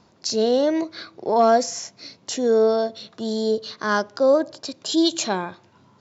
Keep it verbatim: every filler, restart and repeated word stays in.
Jim was to be a good teacher.